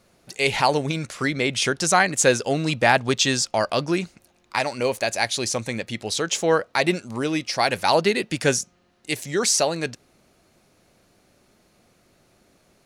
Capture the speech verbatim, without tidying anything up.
a Halloween pre-made shirt design. It says, "Only bad witches are ugly." I don't know if that's actually something that people search for. I didn't really try to validate it, because if you're selling a